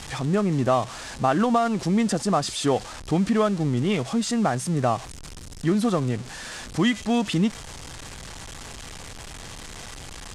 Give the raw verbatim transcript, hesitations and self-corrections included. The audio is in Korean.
변명입니다. 말로만 국민 찾지 마십시오. 돈 필요한 국민이 훨씬 많습니다. 윤소정님, 부익부 비닉